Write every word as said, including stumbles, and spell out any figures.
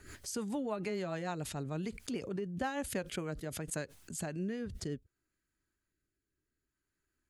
så vågar jag i alla fall vara lycklig. Och det är därför jag tror att jag faktiskt så här, nu typ